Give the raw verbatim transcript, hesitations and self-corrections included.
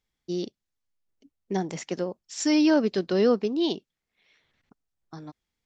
なんですけど、水曜日と土曜日に、あの、